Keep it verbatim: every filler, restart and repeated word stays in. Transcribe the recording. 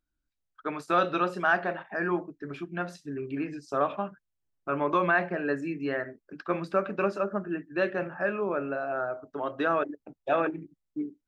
كان مستواي الدراسي معاه كان حلو، وكنت بشوف نفسي في الانجليزي الصراحه. فالموضوع معايا كان لذيذ يعني. انت كان مستواك الدراسي اصلا في الابتدائي كان حلو، ولا كنت مقضيها، ولا في الاول؟